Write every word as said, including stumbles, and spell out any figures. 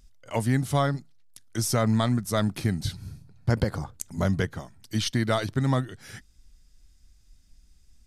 Auf jeden Fall ist da ein Mann mit seinem Kind. Beim Bäcker. Beim Bäcker. Ich stehe da, ich bin immer...